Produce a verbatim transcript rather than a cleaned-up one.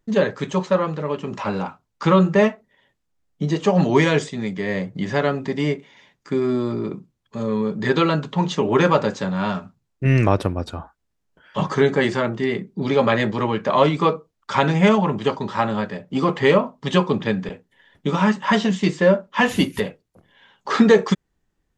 친절해. 그쪽 사람들하고 좀 달라. 그런데 이제 조금 오해할 수 있는 게 이 사람들이 그 어, 네덜란드 통치를 오래 받았잖아. 음, 맞아, 맞아. 어, 그러니까 이 사람들이 우리가 만약에 물어볼 때, 어, 이거 가능해요? 그럼 무조건 가능하대. 이거 돼요? 무조건 된대. 이거 하, 하실 수 있어요? 할 수 있대. 근데